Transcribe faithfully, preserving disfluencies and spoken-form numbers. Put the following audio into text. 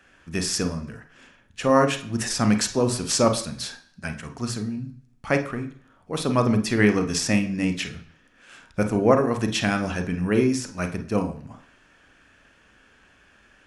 this cylinder, charged with some explosive substance, nitroglycerin, picrate, or some other material of the same nature, that the water of the channel had been raised like a dome.